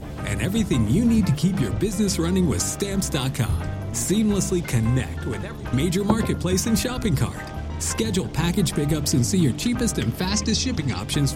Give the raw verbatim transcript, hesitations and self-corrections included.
and everything you need to keep your business running with Stamps dot com. Seamlessly connect with every major marketplace and shopping cart. Schedule package pickups and see your cheapest and fastest shipping options